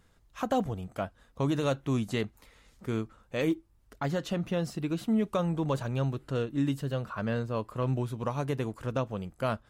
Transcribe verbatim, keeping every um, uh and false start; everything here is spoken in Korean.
하다 보니까 거기다가 또 이제 그 A, 아시아 챔피언스 리그 십육 강도 뭐 작년부터 일, 이 차전 가면서 그런 모습으로 하게 되고 그러다 보니까